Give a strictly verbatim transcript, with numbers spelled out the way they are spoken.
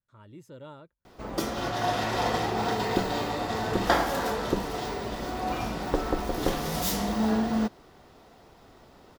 हालींसराक